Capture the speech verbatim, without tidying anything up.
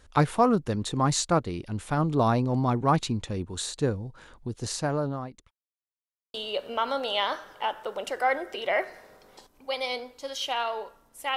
I followed them to my study and found lying on my writing table still with the selenite. The Mamma Mia at the Winter Garden Theater. Went in to the show.